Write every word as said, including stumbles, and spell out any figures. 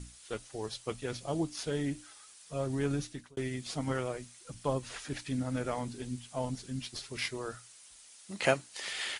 set forth. But yes, I would say uh, realistically somewhere like above fifteen hundred ounce, inch, ounce inches for sure. Okay.